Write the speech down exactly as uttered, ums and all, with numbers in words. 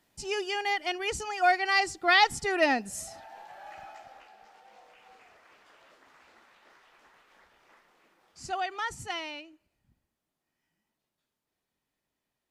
U unit and recently organized grad students. So I must say,